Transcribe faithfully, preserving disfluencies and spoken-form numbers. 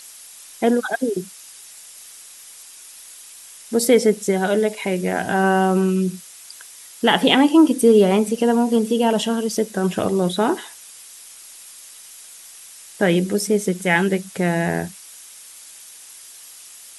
حلو قوي. بصي يا ستي هقول لك حاجه. أم... لا، في اماكن كتير، يعني انت كده ممكن تيجي على شهر ستة ان شاء الله، صح؟ طيب بصي يا ستي، عندك